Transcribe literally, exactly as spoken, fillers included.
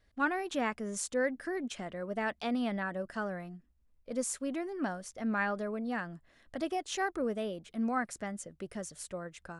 Monterey Jack is a stirred curd cheddar without any annatto coloring. It is sweeter than most and milder when young, but it gets sharper with age and more expensive because of storage costs.